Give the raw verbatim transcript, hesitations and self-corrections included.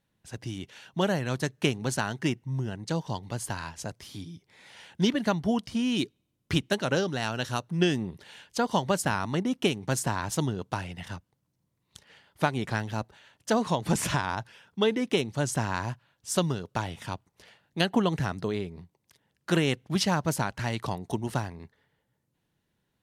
สักทีเมื่อไหร่เราจะเก่งภาษาอังกฤษเหมือนเจ้าของภาษาสักทีนี้เป็นคำพูดที่ผิดตั้งแต่เริ่มแล้วนะครับหนึ่งเจ้าของภาษาไม่ได้เก่งภาษาเสมอไปนะครับฟังอีกครั้งครับเจ้าของภาษาไม่ได้เก่งภาษาเสมอไปครับงั้นคุณลองถามตัวเองเกรดวิชาภาษาไทยของคุณผู้ฟัง